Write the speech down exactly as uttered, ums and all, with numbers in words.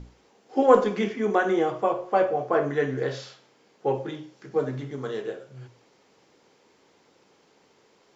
Who want to give you money, uh, five point five million U S for free? People want to give you money like that.